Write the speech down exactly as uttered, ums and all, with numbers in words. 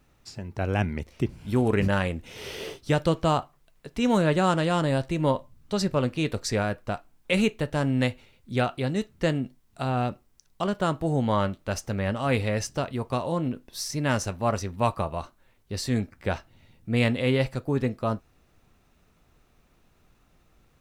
Sentään lämmitti. Juuri näin. Ja tota, Timo ja Jaana, Jaana ja Timo, tosi paljon kiitoksia, että ehitte tänne. Ja, ja nytten ää, aletaan puhumaan tästä meidän aiheesta, joka on sinänsä varsin vakava ja synkkä. Meidän ei ehkä kuitenkaan